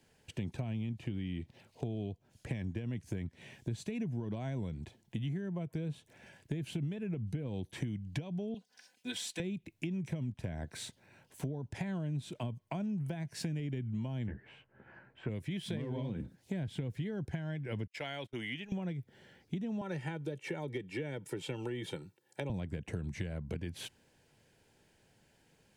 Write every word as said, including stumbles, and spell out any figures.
tying into the whole pandemic thing. The state of Rhode Island, did you hear about this? They've submitted a bill to double the state income tax for parents of unvaccinated minors. So if you say, oh, well, really? yeah, so if you're a parent of a child who you didn't want to, you didn't want to have that child get jabbed for some reason. I don't like that term jab, but it's